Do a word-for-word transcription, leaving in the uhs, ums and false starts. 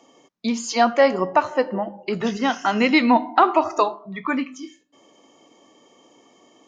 Il s'y intègre parfaitement et devient un élément important du collectif.